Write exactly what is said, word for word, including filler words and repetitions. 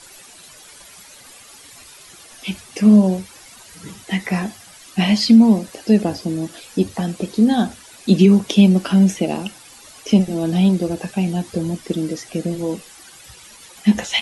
えっと、なんか、私も、例えばその、一般的な医療系のカウンセラーっていうのは難易度が高いなって思ってるんですけど、なんか最